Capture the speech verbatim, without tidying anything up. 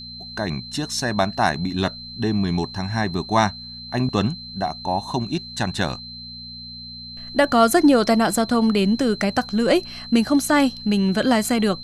cảnh chiếc xe bán tải bị lật đêm mười một tháng hai vừa qua, anh Tuấn đã có không ít trăn trở. Đã có rất nhiều tai nạn giao thông đến từ cái tặc lưỡi, mình không say, mình vẫn lái xe được.